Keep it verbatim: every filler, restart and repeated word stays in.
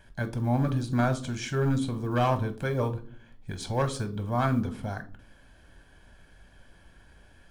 At the moment his master's sureness of the route had failed, his horse had divined the fact.